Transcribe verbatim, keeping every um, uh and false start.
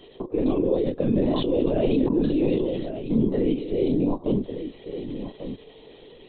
que no lo vaya acá en Venezuela, inclusive entre diseño, entre diseño, entre